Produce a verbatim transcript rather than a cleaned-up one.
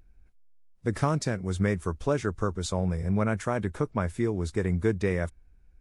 The content was made for pleasure purpose only, and when I tried to cook my feel was getting good day after